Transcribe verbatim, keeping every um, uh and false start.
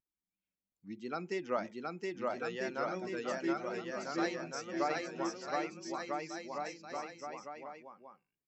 Vigilante Drive, Vigilante Drive, Vigilante Drive, Vigilante Drive, Drive one, Drive one, Drive one, Drive one, Drive one.